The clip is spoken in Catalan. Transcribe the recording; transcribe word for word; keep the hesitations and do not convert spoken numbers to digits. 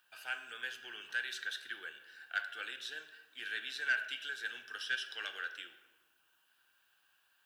Fan només voluntaris que escriuen, actualitzen i revisen articles en un procés col·laboratiu.